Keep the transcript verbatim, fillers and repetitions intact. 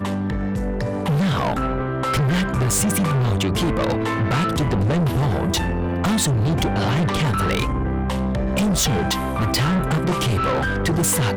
Now, connect the C C D module cable back to the main board. Also need to align carefully. Insert the tongue of the cable to the socket.